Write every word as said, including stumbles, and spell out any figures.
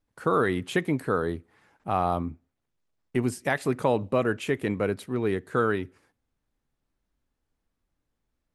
curry, chicken curry. Um, it was actually called butter chicken, but it's really a curry.